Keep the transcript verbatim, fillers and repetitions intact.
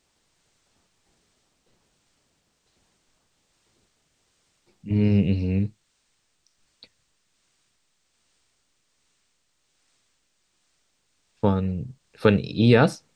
Mhm. Von, von I A S?